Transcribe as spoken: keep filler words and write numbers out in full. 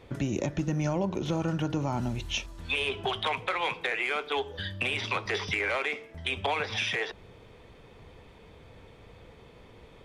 bi epidemiolog Zoran Radovanović. Mi u tom prvom periodu nismo testirali i bolest šest